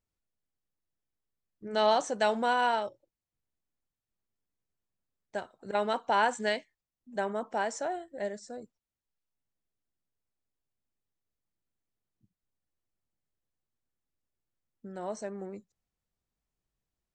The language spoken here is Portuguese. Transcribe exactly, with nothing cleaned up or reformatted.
Nossa, dá uma, dá, dá uma paz, né? Dá uma paz, só era só isso. Nossa, é muito.